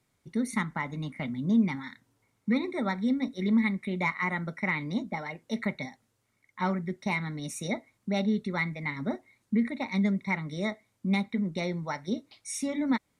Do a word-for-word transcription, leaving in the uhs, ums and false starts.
ඉතු සම්පාදනය කරමින් ඉන්නවා. වෙනද වගේම එලිමහන් ක්‍රීඩා ආරම්භ කරන්නේ දවල් එකට. අවුරුදු කෑම මේසය, වැඩිහිටි වන්දනාව, විකට ඇඳුම් තරඟය, නැටුම් ගැයුම් වගේ සියලුම